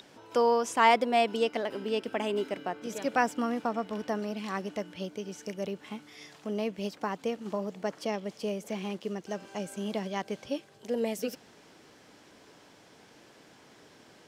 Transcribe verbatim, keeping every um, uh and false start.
तो शायद मैं बीए बीए की पढ़ाई नहीं कर पाती। जिसके पास मम्मी पापा बहुत अमीर हैं आगे तक भेजते, जिसके गरीब हैं वो नहीं भेज पाते। बहुत बच्चा बच्चे ऐसे हैं कि मतलब ऐसे ही रह जाते थे। मतलब महसूस